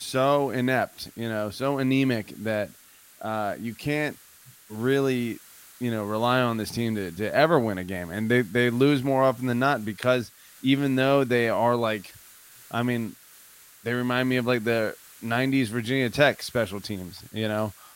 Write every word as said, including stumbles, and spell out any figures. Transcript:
so inept, you know, so anemic that uh, you can't really, you know, rely on this team to, to ever win a game. And they, they lose more often than not because even though they are like, I mean, they remind me of like the nineties Virginia Tech special teams, you know,